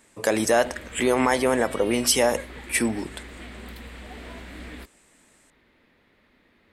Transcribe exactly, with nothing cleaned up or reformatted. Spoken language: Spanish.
Localidad: Río Mayo, en la provincia Chubut.